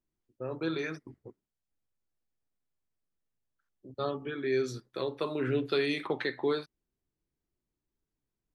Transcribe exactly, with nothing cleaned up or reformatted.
Não, beleza. Não, beleza. Então tamo junto aí, qualquer coisa.